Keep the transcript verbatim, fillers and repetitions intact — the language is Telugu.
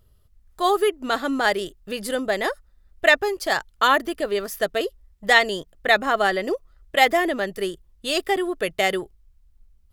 కోవిడ్ మహమ్మారి విజృంభణ ప్రపంచ ఆర్థిక వ్యవస్థపై దాని ప్రభావాలను ప్రధాన మంత్రి ఏకరువు పెట్టారు.